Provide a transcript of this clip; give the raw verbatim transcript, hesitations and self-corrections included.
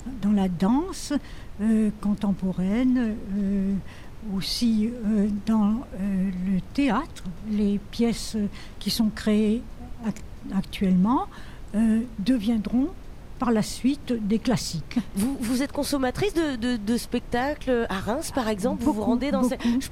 Dans la danse euh, contemporaine, euh, aussi euh, dans euh, le théâtre, les pièces qui sont créées act- actuellement euh, deviendront par la suite des classiques. Vous, vous êtes consommatrice de, de, de spectacles à Reims, par exemple? Beaucoup, vous vous rendez dans ces...